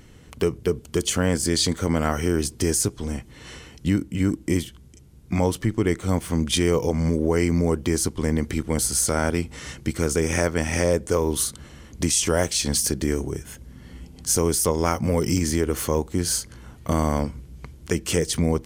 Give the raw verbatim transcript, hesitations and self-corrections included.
the the, the transition coming out here is discipline. You you it, most people that come from jail are way more disciplined than people in society because they haven't had those distractions to deal with. So it's a lot more easier to focus. Um, they catch more